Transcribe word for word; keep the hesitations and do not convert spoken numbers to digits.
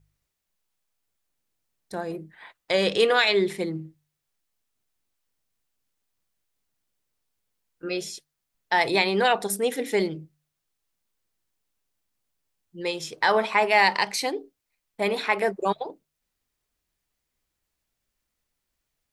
طيب، آه ايه نوع الفيلم؟ ماشي. آه يعني نوع تصنيف الفيلم. ماشي، اول حاجة اكشن، تاني حاجة دراما.